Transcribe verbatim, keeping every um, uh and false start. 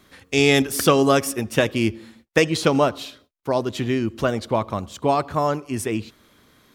And Solux and Techie, thank you so much for all that you do planning SquadCon. SquadCon is a